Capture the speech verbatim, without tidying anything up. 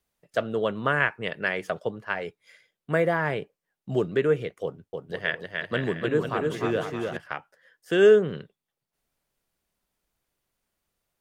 จำนวนมากเนี่ยในสังคมไทยไม่ได้หมุนไปด้วยเหตุผลผลนะฮะนะฮะมันหมุนไปด้วยความเชื่อนะครับซึ่ง